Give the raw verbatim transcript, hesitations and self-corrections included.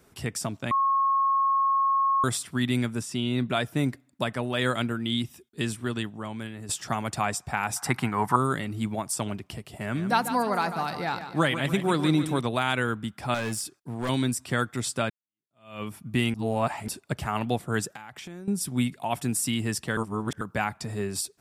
kick something. First reading of the scene, but I think like a layer underneath is really Roman and his traumatized past taking over, and he wants someone to kick him. That's, That's more what I thought, yeah. yeah. Right, I think we're leaning toward the latter because Roman's character study of being accountable for his actions, we often see his character revert back to his